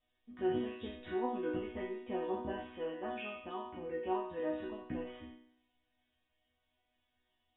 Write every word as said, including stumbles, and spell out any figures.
Au cinquième tour, le Britannique repasse l'Argentin pour le garde de la seconde place.